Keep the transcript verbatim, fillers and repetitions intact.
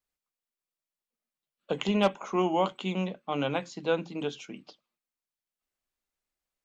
A cleanup crew working on an accident in the street.